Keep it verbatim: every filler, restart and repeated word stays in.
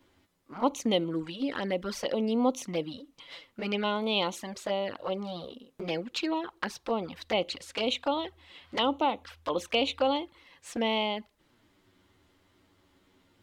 moc nemluví, anebo se o ní moc neví. Minimálně já jsem se o ní neučila, aspoň v té české škole. Naopak v polské škole jsme